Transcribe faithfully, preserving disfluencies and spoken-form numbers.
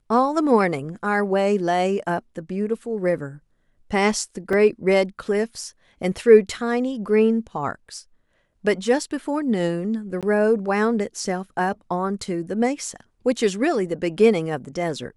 All the morning our way lay up the beautiful river, past the great red cliffs and through tiny green parks. But just before noon, the road wound itself up onto the mesa, which is really the beginning of the desert.